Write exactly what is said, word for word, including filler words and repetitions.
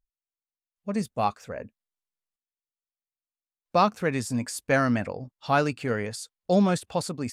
What is BarkThread? BarkThread is an experimental, highly curious, almost possibly